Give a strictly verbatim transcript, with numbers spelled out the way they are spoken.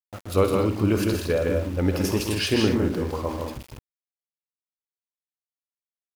sollten gut belüftet werden, damit es nicht zu Schimmelbildung kommt.